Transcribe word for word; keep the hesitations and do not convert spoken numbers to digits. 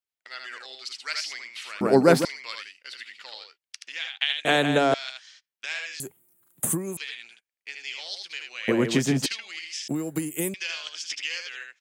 and I'm your oldest wrestling friend, or wrestling buddy, as we can call it. Yeah, and, and uh, that is proven in the ultimate way, which is in two weeks we will be in Dallas together